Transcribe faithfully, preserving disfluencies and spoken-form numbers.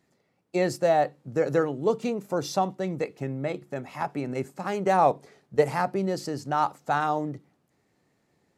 is that they're, they're looking for something that can make them happy, and they find out that happiness is not found